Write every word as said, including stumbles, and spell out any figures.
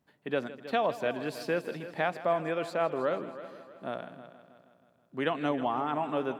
It doesn't tell us that. It just says that he passed by on the other side of the road. Uh, we don't know why. I don't know that